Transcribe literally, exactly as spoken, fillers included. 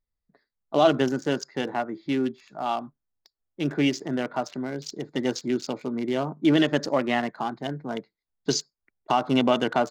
A lot of businesses could have a huge um, increase in their customers if they just use social media, even if it's organic content, like just talking about their cus